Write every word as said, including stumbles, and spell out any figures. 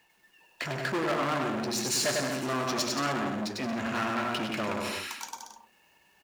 Kaikoura Island is the seventh largest island in the Hauraki Gulf.